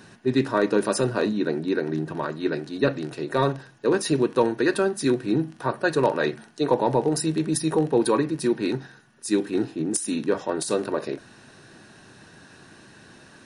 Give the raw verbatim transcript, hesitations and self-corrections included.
呢啲派對發生喺二零二零年同埋二零二一年期間，有一次活動被一張照片拍低咗落嚟。英國廣播公司 B B C 公佈咗呢啲照片，照片顯示約翰遜同埋其